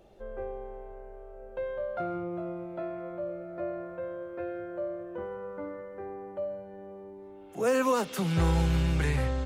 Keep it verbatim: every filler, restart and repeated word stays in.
Vuelvo a tu nombre,